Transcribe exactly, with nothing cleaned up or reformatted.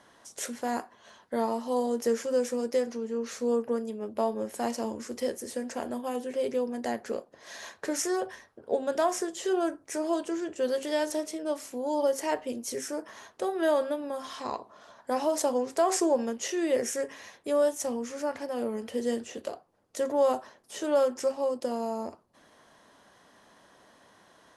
吃饭。然后结束的时候，店主就说：“如果你们帮我们发小红书帖子宣传的话，就可以给我们打折。”可是我们当时去了之后，就是觉得这家餐厅的服务和菜品其实都没有那么好。然后小红书当时我们去也是因为小红书上看到有人推荐去的，结果去了之后的